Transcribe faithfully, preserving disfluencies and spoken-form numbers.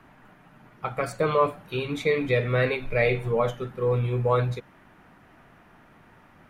A custom of ancient Germanic tribes was to throw newborn children.